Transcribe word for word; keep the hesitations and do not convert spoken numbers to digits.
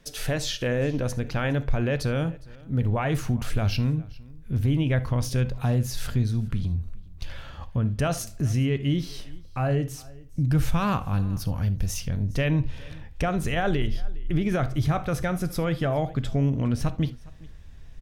feststellen, dass eine kleine Palette mit Y-Food-Flaschen weniger kostet als Frisubin. Und das sehe ich als Gefahr an, so ein bisschen. Denn ganz ehrlich, wie gesagt, ich habe das ganze Zeug ja auch getrunken und es hat mich